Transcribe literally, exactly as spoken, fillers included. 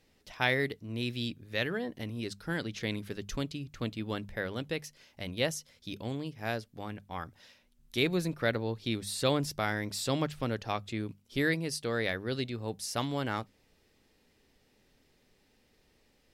retired Navy veteran, and he is currently training for the twenty twenty-one Paralympics. And yes, he only has one arm. Gabe was incredible. He was so inspiring, so much fun to talk to. Hearing his story, I really do hope someone out